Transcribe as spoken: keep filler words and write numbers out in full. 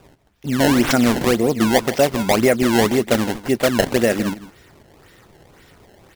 nahi izan ez gero, bilaketak baliabide horietan guztietan batera egin.